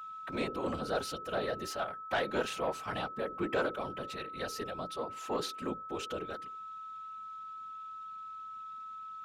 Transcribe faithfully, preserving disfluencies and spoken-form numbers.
मे दोन हजार सतरा ह्या दिसा टायगर श्रॉफ हाणें आपल्या ट्विटर अकाउंटाचेर ह्या सिनेमाचो फर्स्ट लूक पोस्टर घातलो.